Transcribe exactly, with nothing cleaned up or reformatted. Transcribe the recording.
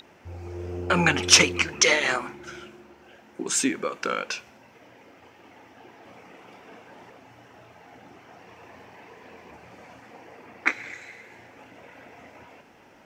I'm gonna take you down. We'll see about that.